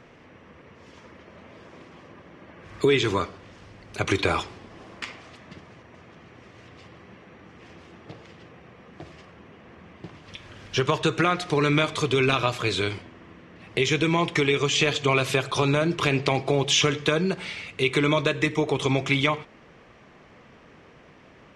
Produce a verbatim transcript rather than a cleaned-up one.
Oui, je vois. À plus tard. Je porte plainte pour le meurtre de Lara Fraser. Et je demande que les recherches dans l'affaire Cronin prennent en compte Sholton et que le mandat de dépôt contre mon client